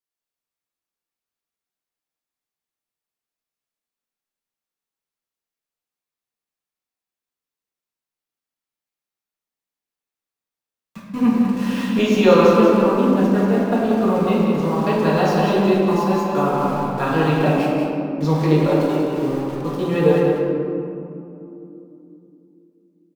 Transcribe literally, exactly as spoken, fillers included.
Oui, si, heu, ce que je me dis, parce qu'il y a peut-être pas de volonté, ils ont en fait la nationalité française par par héritage. Ils ont fait les papiers pour continuer